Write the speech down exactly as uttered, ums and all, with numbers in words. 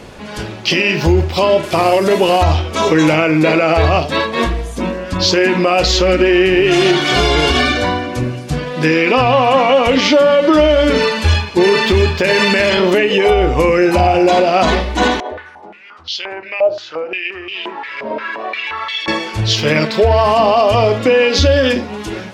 Qui vous prend par le bras, oh là là là, c'est maçonnique. Des loges bleues où tout est merveilleux, oh là là là, c'est maçonnique. Se faire trois baisers